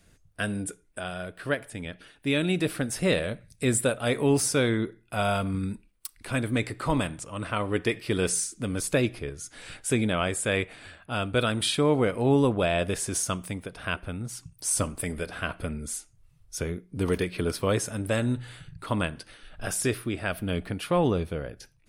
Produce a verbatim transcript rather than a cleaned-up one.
and uh, correcting it. The only difference here is that I also um, kind of make a comment on how ridiculous the mistake is. So, you know, I say, um, but I'm sure we're all aware this is something that happens, something that happens. So the ridiculous voice, and then comment as if we have no control over it.